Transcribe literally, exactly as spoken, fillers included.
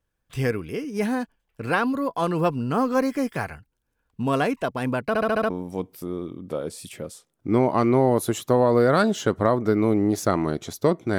साथीहरूले यहाँ राम्रो अनुभव नगरेकै कारण मलाई तपाईँबाट Вот да, сейчас. Ну, оно существовало и раньше, правда, ну, не самое частотное.